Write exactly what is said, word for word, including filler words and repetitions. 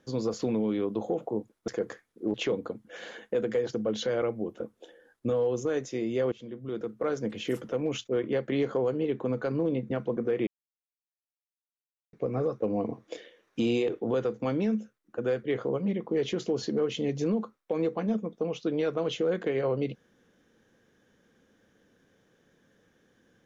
засунул ее в духовку, как утенком. Это, конечно, большая работа. Но, вы знаете, я очень люблю этот праздник еще и потому, что я приехал в Америку накануне Дня Благодарения. Назад, по-моему. И в этот момент, когда я приехал в Америку, я чувствовал себя очень одинок. Вполне понятно, потому что ни одного человека я в Америке